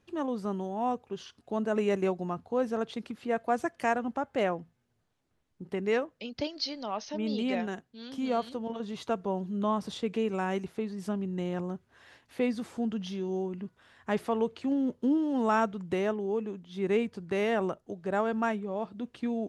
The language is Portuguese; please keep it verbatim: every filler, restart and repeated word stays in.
ela usando óculos, quando ela ia ler alguma coisa, ela tinha que enfiar quase a cara no papel, entendeu? Entendi, nossa amiga. Menina, que Uhum. oftalmologista bom. Nossa, cheguei lá, ele fez o exame nela, fez o fundo de olho, aí falou que um, um lado dela, o olho direito dela, o grau é maior do que o,